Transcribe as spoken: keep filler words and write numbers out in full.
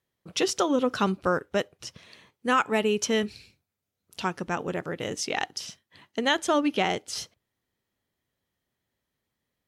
just a little comfort, but not ready to talk about whatever it is yet. And that's all we get.